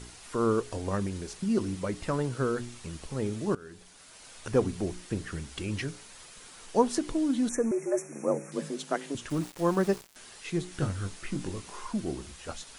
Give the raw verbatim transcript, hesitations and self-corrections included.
Fur alarming Miss Neely by telling her in plain words that we both think you're in danger? Or suppose you send Miss Welch with instructions to inform her that she has done her pupil a cruel injustice.